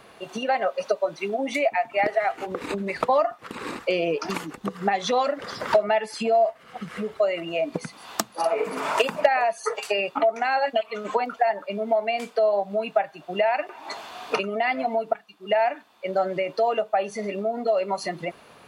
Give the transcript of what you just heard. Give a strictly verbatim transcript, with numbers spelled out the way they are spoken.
En definitiva, no, esto contribuye a que haya un, un mejor eh, y mayor comercio y flujo de bienes. Estas eh, jornadas nos encuentran en un momento muy particular, en un año muy particular, en donde todos los países del mundo hemos enfrentado